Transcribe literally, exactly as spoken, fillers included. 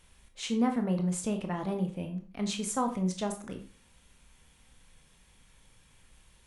She never made a mistake about anything, and she saw things justly.